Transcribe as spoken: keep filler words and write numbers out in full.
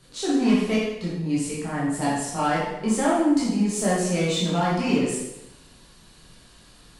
The effect of music, I am satisfied, is owing to the association of ideas.